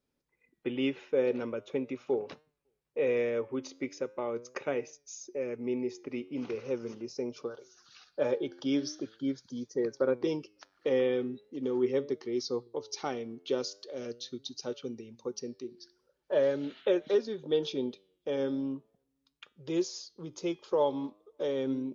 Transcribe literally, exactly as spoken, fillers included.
belief uh, number twenty-four, uh, which speaks about Christ's uh, ministry in the heavenly sanctuary. Uh, it gives it gives details, but I think um, you know we have the grace of, of time just uh, to to touch on the important things. Um, as, as we've mentioned, um, this we take from um,